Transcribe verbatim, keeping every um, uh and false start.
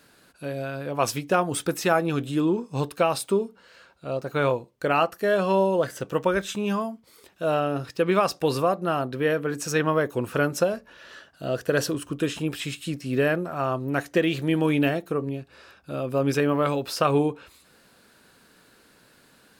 Já vás vítám u speciálního dílu Hotcastu, takového krátkého, lehce propagačního. Chtěl bych vás pozvat na dvě velice zajímavé konference, které se uskuteční příští týden a na kterých mimo jiné, kromě velmi zajímavého obsahu,